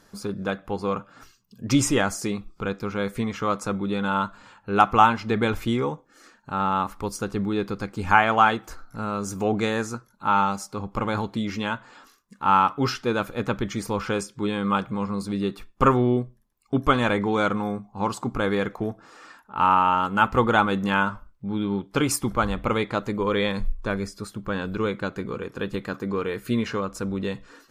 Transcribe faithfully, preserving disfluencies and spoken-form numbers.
musieť dať pozor gé cé asi, pretože finišovať sa bude na La Planche de Belleville a v podstate bude to taký highlight z Voguez a z toho prvého týždňa a už teda v etape číslo šesť budeme mať možnosť vidieť prvú úplne regulérnu horskú previerku a na programe dňa budú tri stúpania prvej kategórie, takisto stúpania druhej kategórie, tretej kategórie, finišovať sa bude